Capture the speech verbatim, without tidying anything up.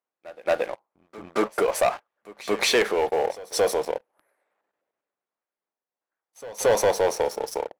なんていうのブックをさ、ブックシェルフをこう、そうそうそう。そうそうそうそうそうそう。